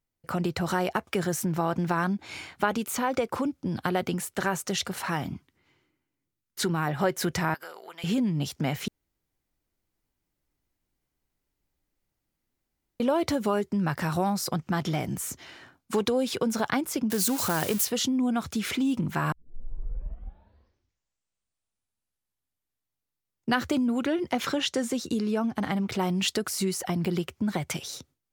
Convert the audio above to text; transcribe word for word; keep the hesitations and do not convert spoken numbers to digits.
Konditorei abgerissen worden waren, war die Zahl der Kunden allerdings drastisch gefallen. Zumal heutzutage ohnehin nicht mehr viel. Die Leute wollten Macarons und Madeleines, wodurch unsere einzigen Besucher inzwischen nur noch die Fliegen waren. Nach den Nudeln erfrischte sich Ilion an einem kleinen Stück süß eingelegten Rettich.